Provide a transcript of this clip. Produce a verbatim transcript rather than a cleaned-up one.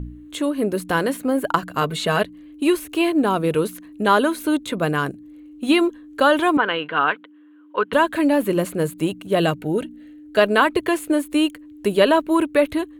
چھُ ہندوستانَس منٛز اکھ آبشار یُس کینٛہہ ناوِ روٚس نالَو سۭتۍ چھُ بنان یِم کلرامانئی گھاٹ، اتراکھنڈا ضلعس نزدیٖک یلاپور، کرناٹکس نزدیٖک تہٕ یلاپور پٮ۪ٹھٕ